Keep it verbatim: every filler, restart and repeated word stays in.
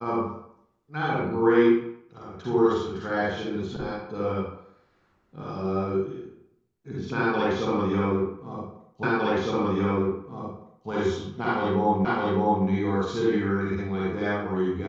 uh, not a great uh, tourist attraction. It's not, uh, uh, it's not like some of the other, uh, not like some of the other uh, places, not like going, not like going to New York City or anything like that, where you got